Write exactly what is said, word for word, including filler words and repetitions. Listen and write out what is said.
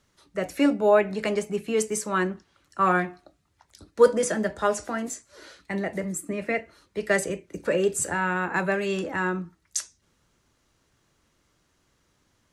that feel bored, you can just diffuse this one or put this on the pulse points and let them sniff it, because it, it creates uh, a very um,